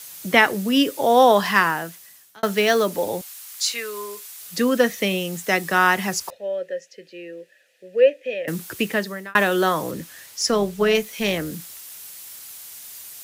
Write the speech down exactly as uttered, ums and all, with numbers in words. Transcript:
that we all have available to do the things that God has called us to do with Him, because we're not alone. So with Him.